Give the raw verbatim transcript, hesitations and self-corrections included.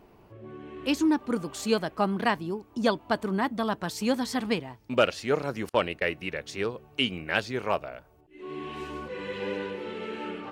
És una producció de Com Ràdio i el Patronat de la Passió de Cervera. Versió radiofònica i direcció, Ignasi Roda.